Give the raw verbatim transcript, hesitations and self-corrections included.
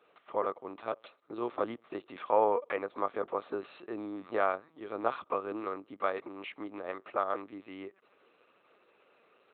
Vordergrund hat. So verliebt sich die Frau eines Mafia-Bosses in, ja, ihre Nachbarin und die beiden schmieden einen Plan, wie sie